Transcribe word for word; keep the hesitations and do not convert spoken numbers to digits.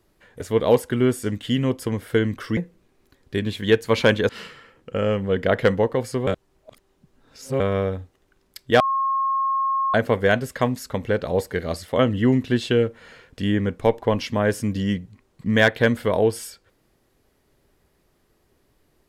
Es wurde ausgelöst im Kino zum Film Creed, den ich jetzt wahrscheinlich erst, äh, weil gar keinen Bock auf sowas. So, äh, ja, einfach während des Kampfs komplett ausgerastet. Vor allem Jugendliche, die mit Popcorn schmeißen, die mehr Kämpfe aus